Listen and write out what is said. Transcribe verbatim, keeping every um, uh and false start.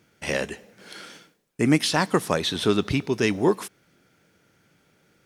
head. They make sacrifices so the people they work for